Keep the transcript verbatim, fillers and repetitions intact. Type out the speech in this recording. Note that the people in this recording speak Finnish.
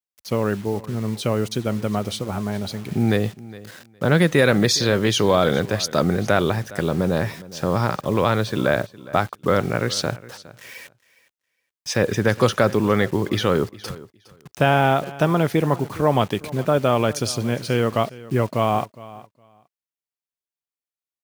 Storybook, no, mutta se on just sitä, mitä mä tuossa vähän meinasinkin. Niin. Mä en oikein tiedä, missä se visuaalinen testaaminen tällä hetkellä menee. Se on vähän ollut aina silleen backburnerissä, että se, siitä ei koskaan tullut niinku iso juttu. Tää tämmönen firma kuin Chromatic, ne taitaa olla itse asiassa ne, se, joka, joka